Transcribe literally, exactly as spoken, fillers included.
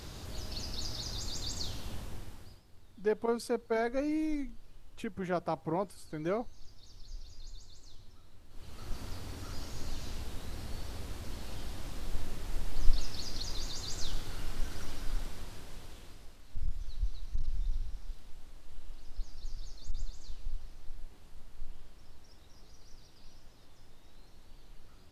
Depois você pega e, tipo, já tá pronto, entendeu?